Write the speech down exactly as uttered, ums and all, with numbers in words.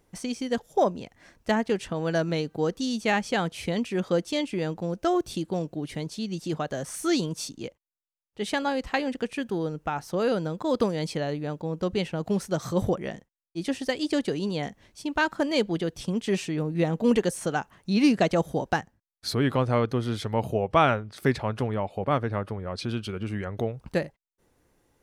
C C 的豁免，它就成为了美国第一家向全职和兼职员工都提供股权激励计划的私营企业。这相当于他用这个制度把所有能够动员起来的员工都变成了公司的合伙人。也就是在一九九一年，星巴克内部就停止使用员工这个词了，一律改叫伙伴。所以刚才都是什么伙伴非常重要，伙伴非常重要，其实指的就是员工。对，